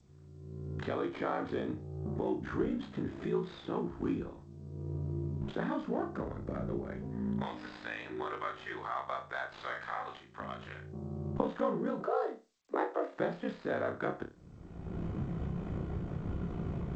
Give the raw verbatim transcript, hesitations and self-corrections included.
Kelly chimes in, well, dreams can feel so real. So how's work going, by the way? Well, it's the same. What about you? How about that psychology project? Oh, it's going real good. My professor said I've got the